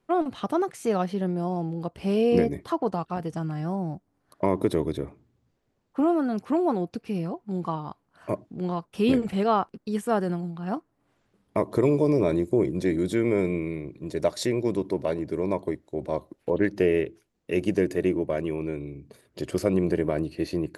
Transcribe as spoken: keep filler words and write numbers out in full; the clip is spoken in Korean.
그럼 바다 낚시 가시려면 뭔가 배 네네. 타고 나가야 되잖아요. 아, 그죠, 그죠. 그러면은 그런 건 어떻게 해요? 뭔가, 아, 뭔가 네. 개인 배가 있어야 되는 건가요? 아, 그런 거는 아니고, 이제 요즘은 이제 낚시 인구도 또 많이 늘어나고 있고, 막 어릴 때 애기들 데리고 많이 오는 이제 조사님들이 많이 계시니까